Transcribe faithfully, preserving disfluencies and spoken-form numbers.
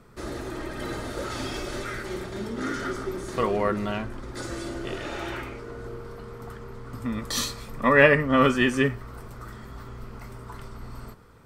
Put a ward in there. Yeah. Okay, that was easy.